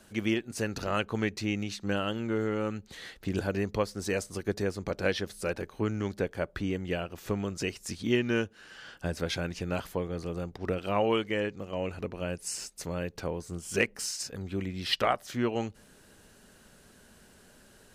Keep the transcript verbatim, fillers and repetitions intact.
gewählten Zentralkomitee nicht mehr angehören. Fiedel hatte den Posten des ersten Sekretärs und Parteichefs seit der Gründung der K P im Jahre fünfundsechzig inne. Als wahrscheinlicher Nachfolger soll sein Bruder Raul gelten. Raul hatte bereits zweitausendsechs im Juli die Staatsführung